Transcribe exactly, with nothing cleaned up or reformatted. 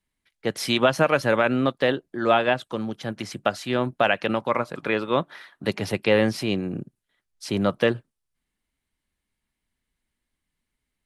Que si vas a reservar en un hotel, lo hagas con mucha anticipación para que no corras el riesgo de que se queden sin, sin hotel.